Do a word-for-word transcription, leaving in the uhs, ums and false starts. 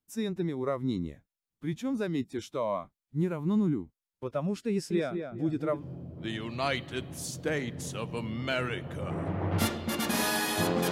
коэффициентами уравнения. Причем заметьте, что не равно нулю. Потому что если А будет равно... The United States of America.